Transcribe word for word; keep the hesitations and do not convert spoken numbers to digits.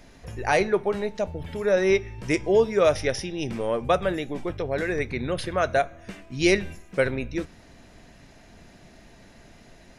A él lo pone en esta postura de, de odio hacia sí mismo. Batman le inculcó estos valores de que no se mata y él permitió